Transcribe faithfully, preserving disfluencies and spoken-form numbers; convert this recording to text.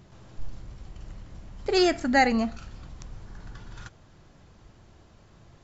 Привет, сударыня.